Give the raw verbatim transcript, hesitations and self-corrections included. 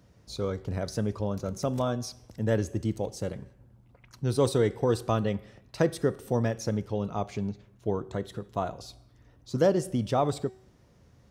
So it can have semicolons on some lines, and that is the default setting. There's also a corresponding TypeScript format semicolon option for TypeScript files. So that is the JavaScript